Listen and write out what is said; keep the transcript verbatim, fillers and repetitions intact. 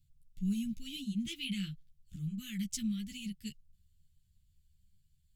போயும் போயும் இந்த வீடா? ரொம்ப அடைச்ச மாதிரி இருக்கு.